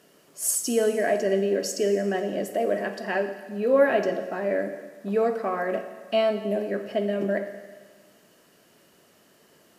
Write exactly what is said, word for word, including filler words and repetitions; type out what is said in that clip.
steal your identity or steal your money is they would have to have your identifier, your card, and know your PIN number